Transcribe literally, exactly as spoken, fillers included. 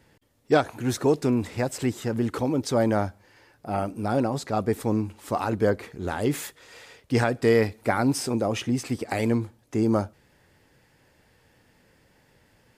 Ja, grüß Gott und herzlich willkommen zu einer äh, neuen Ausgabe von Vorarlberg Live, die heute ganz und ausschließlich einem Thema